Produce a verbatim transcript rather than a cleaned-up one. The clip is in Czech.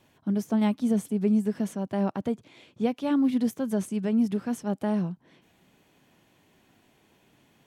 On dostal nějaké zaslíbení z Ducha svatého. A teď, jak já můžu dostat zaslíbení z Ducha svatého?